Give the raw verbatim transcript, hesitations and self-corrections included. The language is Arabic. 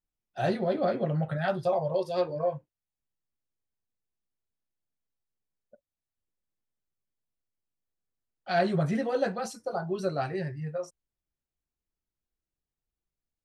ايوه ايوه ايوه، لما كان قاعد وطلع وراه ظهر وراه. ايوه، ما دي اللي بقول لك بقى، الست العجوزه اللي عليها دي ده.